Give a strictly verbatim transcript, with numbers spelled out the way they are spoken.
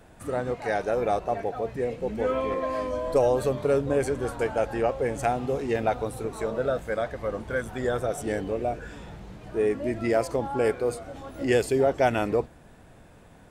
Extraño que haya durado tan poco tiempo porque todos son tres meses de expectativa pensando y en la construcción de la esfera que fueron tres días haciéndola, de, de días completos, y eso iba ganando.